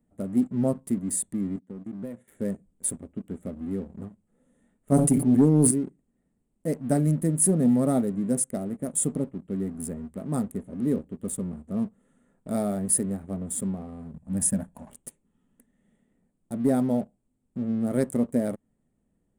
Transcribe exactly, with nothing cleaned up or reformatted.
di motti di spirito, di beffe, soprattutto i fabliò, no? Fatti curiosi e dall'intenzione morale didascalica soprattutto gli exempla, ma anche i fabliò, tutto sommato, no? Uh, insegnavano insomma ad essere accorti. Abbiamo un retroterra